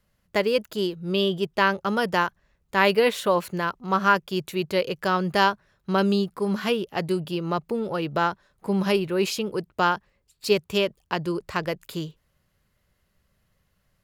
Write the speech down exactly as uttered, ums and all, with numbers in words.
ꯇꯔꯦꯠꯀꯤ ꯃꯦꯒꯤ ꯇꯥꯡ ꯑꯃꯗ ꯇꯥꯏꯒꯔ ꯁ꯭ꯔꯣꯐꯅ ꯃꯍꯥꯛꯀꯤ ꯇ꯭ꯋꯤꯇꯔ ꯑꯦꯀꯥꯎꯟꯠꯗ ꯃꯃꯤ ꯀꯨꯝꯍꯩ ꯑꯗꯨꯒꯤ ꯃꯄꯨꯡ ꯑꯣꯏꯕ ꯀꯨꯝꯍꯩꯔꯣꯏꯁꯤꯡ ꯎꯠꯄ ꯆꯦꯊꯦꯠ ꯑꯗꯨ ꯊꯥꯒꯠꯈꯤ꯫